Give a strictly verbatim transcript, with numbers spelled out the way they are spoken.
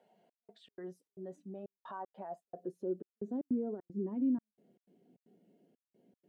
lectures in this main podcast episode because I realize ninety-nine